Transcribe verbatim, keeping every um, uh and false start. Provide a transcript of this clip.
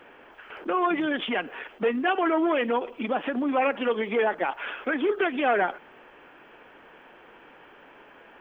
No, ellos decían, vendamos lo bueno y va a ser muy barato lo que queda acá. Resulta que ahora